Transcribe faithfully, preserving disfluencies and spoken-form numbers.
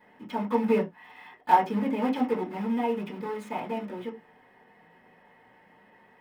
trong công việc. À, chính vì thế mà trong tiểu mục ngày hôm nay thì chúng tôi sẽ đem tới cho